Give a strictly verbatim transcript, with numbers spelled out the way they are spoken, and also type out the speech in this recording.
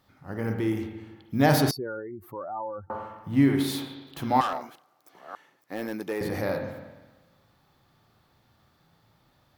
are going to be necessary for our use tomorrow and in the days ahead.